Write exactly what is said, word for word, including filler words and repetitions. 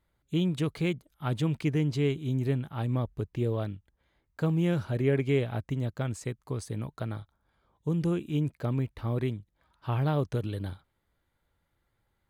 ᱤᱧ ᱡᱚᱠᱷᱮᱡ ᱟᱸᱡᱚᱢ ᱠᱤᱫᱟᱹᱧ ᱡᱮ ᱤᱧᱨᱮᱱ ᱟᱭᱢᱟ ᱯᱟᱹᱛᱭᱟᱹᱣᱟᱱ ᱠᱟᱹᱢᱤᱭᱟᱹ ᱦᱟᱹᱨᱭᱟᱹᱲᱜᱮ ᱟᱹᱛᱤᱧ ᱟᱠᱟᱱ ᱥᱮᱫ ᱠᱚ ᱥᱮᱱᱚᱜ ᱠᱟᱱᱟ ᱩᱱᱫᱚ ᱤᱧ ᱠᱟᱹᱢᱤ ᱴᱷᱟᱶ ᱨᱮᱧ ᱦᱟᱦᱟᱲᱟ ᱩᱛᱟᱹᱨ ᱞᱮᱱᱟ ᱾